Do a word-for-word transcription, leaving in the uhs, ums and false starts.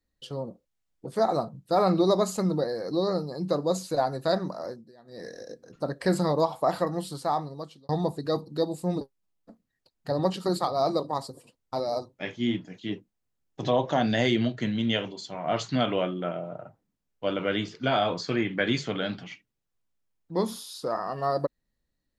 برشلونة. وفعلا فعلا لولا بس ان لولا ان انتر بس يعني فاهم يعني تركيزها راح في اخر نص ساعه من الماتش اللي هم في جاب جابوا فيهم، كان الماتش خلص على الاقل اربعة صفر على الاقل. اكيد اكيد. تتوقع النهائي ممكن مين ياخده الصراحه، ارسنال ولا ولا باريس؟ لا سوري، باريس ولا انتر؟ بص انا